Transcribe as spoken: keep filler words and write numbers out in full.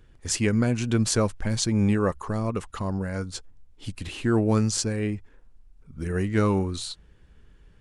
As he imagined himself passing near a crowd of comrades, he could hear one say, "There he goes."